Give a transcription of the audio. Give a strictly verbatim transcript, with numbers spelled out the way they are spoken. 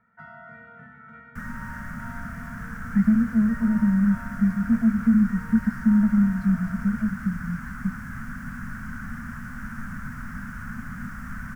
Атары соҕус олороннор бэригэ эрдьэн бүттүү тахсан баран дьиэбэһэтэр эргиллиэхтэ